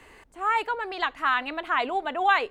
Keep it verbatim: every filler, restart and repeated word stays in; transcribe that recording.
ใช่ก็มันมีหลักฐานไงมันถ่ายรูปมาด้วย